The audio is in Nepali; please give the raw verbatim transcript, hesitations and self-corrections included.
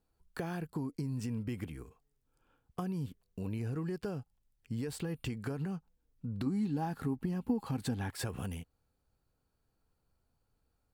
कारको इन्जिन बिग्रियो अनि उनीहरूले त यसलाई ठिक गर्न दुई लाख रुपियाँ पो खर्च लाग्छ भने।